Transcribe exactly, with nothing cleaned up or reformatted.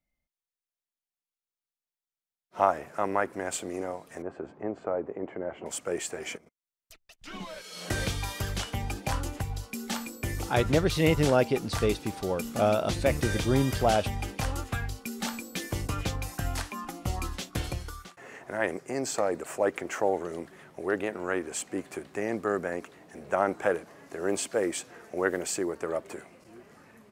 Hi, I'm Mike Massimino, and this is Inside the International Space Station. I'd never seen anything like it in space before. Uh, effective, the green flash. And I am inside the flight control room, and we're getting ready to speak to Dan Burbank and Don Pettit. They're in space, and we're going to see what they're up to.